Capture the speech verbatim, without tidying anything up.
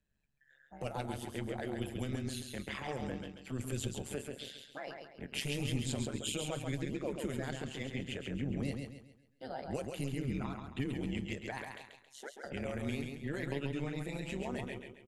But I was, it, it was women's empowerment through physical fitness. Right. You're changing somebody so much, because if you go to a national championship and you win, like, what can you not do when you get back? Sure. You know what I mean? You're able to do anything that you want to do.